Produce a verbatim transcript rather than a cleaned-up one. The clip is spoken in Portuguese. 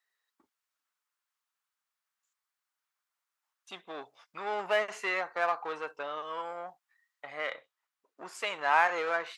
Tipo, não vai ser aquela coisa tão... É, o cenário, eu acho